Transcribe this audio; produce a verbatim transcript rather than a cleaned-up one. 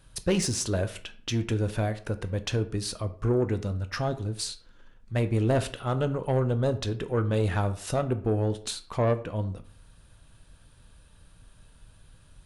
Spaces left due to the fact that the metopes are broader than the triglyphs may be left unornamented or may have thunderbolts carved on them.